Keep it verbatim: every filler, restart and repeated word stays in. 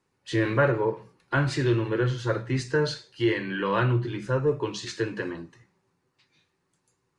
Sin embargo, han sido numerosos artistas quien lo han utilizado consistentemente.